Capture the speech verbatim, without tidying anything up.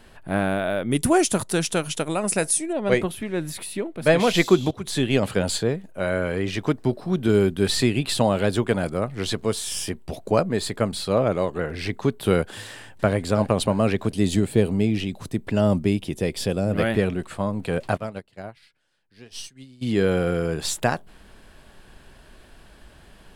Euh, mais toi, je te, je te, je te relance là-dessus là, avant oui. de poursuivre la discussion. Parce ben que moi, je... j'écoute beaucoup de séries en français euh, et j'écoute beaucoup de, de séries qui sont à Radio-Canada. Je ne sais pas si c'est pourquoi, mais c'est comme ça. Alors, euh, j'écoute, euh, par exemple, en ce moment, j'écoute Les Yeux fermés. J'ai écouté Plan B, qui était excellent, avec ouais. Pierre-Luc Funk, euh, avant le crash. Je suis euh, Stat.